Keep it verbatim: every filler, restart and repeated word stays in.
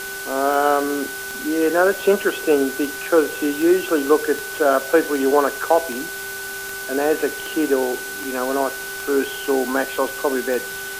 Um, yeah, no, that's interesting because you usually look at uh, people you want to copy. And as a kid, or you know, when I first saw Max, I was probably about